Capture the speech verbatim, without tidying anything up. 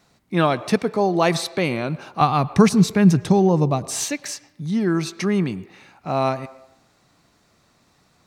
You know, a typical lifespan, uh, a person spends a total of about six years dreaming. Uh,